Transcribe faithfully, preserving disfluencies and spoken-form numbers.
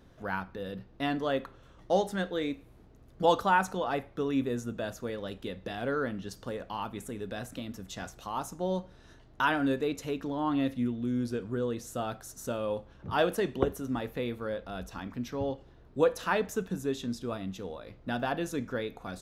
rapid. And like ultimately, while classical I believe is the best way to like get better and just play obviously the best games of chess possible, I don't know, they take long, and if you lose it really sucks. So I would say Blitz is my favorite uh, time control. What types of positions do I enjoy? Now that is a great question.